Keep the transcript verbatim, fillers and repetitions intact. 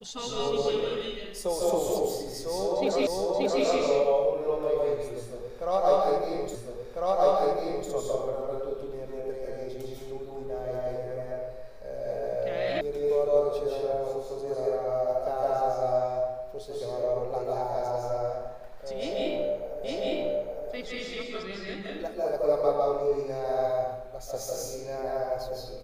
So, so, so, so, sì, sì, sì, sì, sì. Non l'ho mai visto, però hai visto, però hai visto, soprattutto nelle vicissitudini, mi ricordo che c'era cos'era a casa, forse si chiamava la casa. Sì, sì, sì, sì, la bambolina, l'assassina.